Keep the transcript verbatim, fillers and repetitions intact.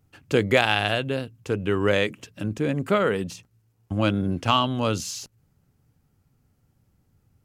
to guide, to direct, and to encourage. When Tom was